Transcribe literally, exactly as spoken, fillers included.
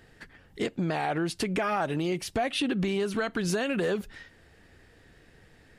It matters to God, and he expects you to be his representative